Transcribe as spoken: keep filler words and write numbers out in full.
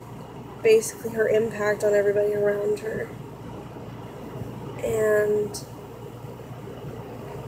basically her impact on everybody around her. And